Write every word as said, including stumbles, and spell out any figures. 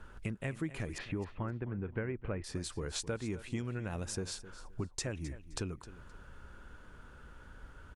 In every case, you'll find them in the very places where a study of human analysis would tell you to look.